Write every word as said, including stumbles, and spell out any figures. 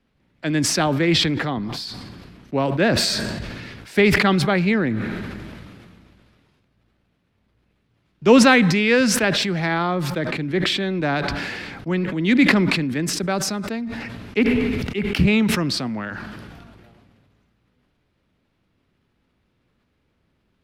And then salvation comes. Well, this, faith comes by hearing. Those ideas that you have, that conviction, that when, when you become convinced about something, it, it came from somewhere.